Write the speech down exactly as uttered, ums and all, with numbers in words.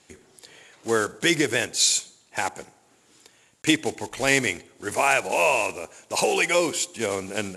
where big events happen. People proclaiming revival, oh, the, the Holy Ghost, you know, and, and